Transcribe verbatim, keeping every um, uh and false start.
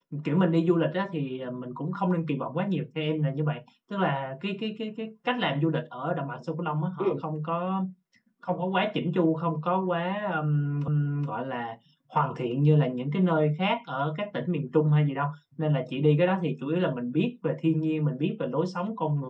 Kiểu mình đi du lịch á thì à, mình cũng không nên kỳ vọng quá nhiều, theo em là như vậy. Tức là cái cái cái cái cách làm du lịch ở đồng bằng sông Cửu Long á, họ Ừ. không có không có quá chỉnh chu, không có quá ừm, gọi là hoàn thiện như là những cái nơi khác ở các tỉnh miền Trung hay gì đâu. Nên là chị đi cái đó thì chủ yếu là mình biết về thiên nhiên, mình biết về lối sống con người,